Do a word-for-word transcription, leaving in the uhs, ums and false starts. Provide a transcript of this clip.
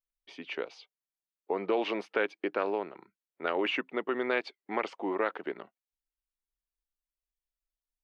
Сейчас. Он должен стать эталоном, на ощупь напоминать морскую раковину.